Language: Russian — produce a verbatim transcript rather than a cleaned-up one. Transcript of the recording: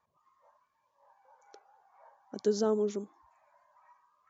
А ты замужем?